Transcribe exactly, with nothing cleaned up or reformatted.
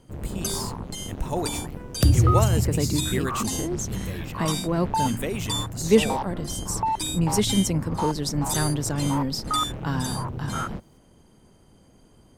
peace, and poetry. Pieces, it was because I do create pieces. Invasion. I welcome invasion visual artists, musicians and composers and sound designers, uh, uh,